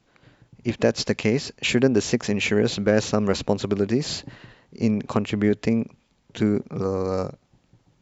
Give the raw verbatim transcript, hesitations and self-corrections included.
If that's the case, shouldn't the six insurers bear some responsibilities in contributing to uh